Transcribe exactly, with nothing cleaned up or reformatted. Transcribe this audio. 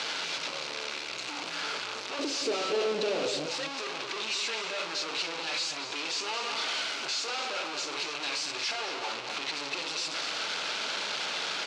I'll just slap it indoors. I think the B string button is located next to the bass knob. The slap button is located next to the treble one because it gives us